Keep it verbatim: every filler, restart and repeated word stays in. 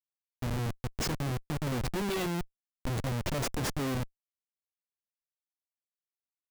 opinion,